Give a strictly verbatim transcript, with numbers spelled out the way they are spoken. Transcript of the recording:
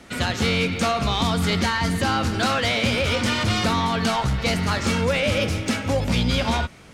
Ça j'ai commencé à somnoler quand l'orchestre a joué pour finir en